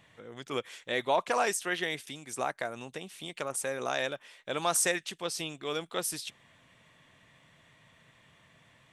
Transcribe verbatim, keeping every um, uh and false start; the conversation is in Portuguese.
É muito louco. É igual aquela Stranger Things lá, cara. Não tem fim aquela série lá. Ela era uma série, tipo assim, eu lembro que eu assisti.